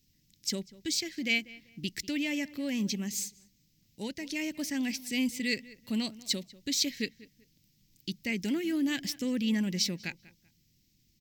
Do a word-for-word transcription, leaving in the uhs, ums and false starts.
チョップシェフでビクトリア役を演じます。大滝彩子さんが出演するこのチョップシェフ、一体どのようなストーリーなのでしょうか。